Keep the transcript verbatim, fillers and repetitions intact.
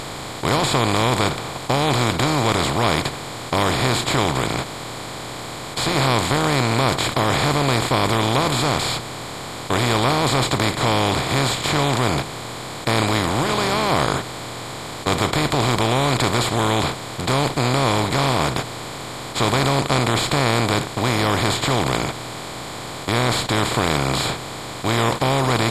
We also know that all who do what is right are His children. See how very much our Heavenly Father loves us, for He allows us to be called His children, and we really are. But the people who belong to this world don't know God, so they don't understand that we are His children. Yes, dear friends, we are already